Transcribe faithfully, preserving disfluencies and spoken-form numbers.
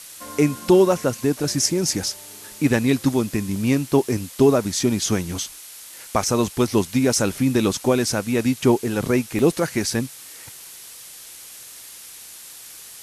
en todas las letras y ciencias. Y Daniel tuvo entendimiento en toda visión y sueños. Pasados pues los días al fin de los cuales había dicho el rey que los trajesen,